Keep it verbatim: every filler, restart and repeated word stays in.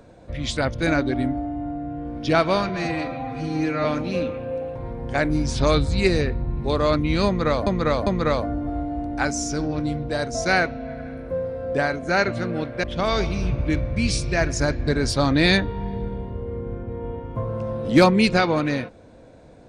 پیشرفته نداریم. جوان ایرانی غنیسازی اورانیوم را, را از سه و نیم درصد در ظرف مدت تاهی به بیست درصد برسانه یا میتوانه